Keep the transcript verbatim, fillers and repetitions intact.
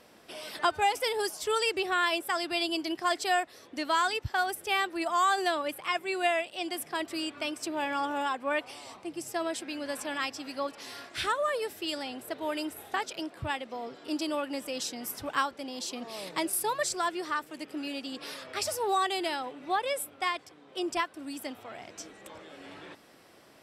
A person who's truly behind celebrating Indian culture, Diwali post stamp, we all know it's everywhere in this country thanks to her and all her hard work. Thank you so much for being with us here on I T V Gold. How are you feeling supporting such incredible Indian organizations throughout the nation and so much love you have for the community? I just want to know, what is that in-depth reason for it?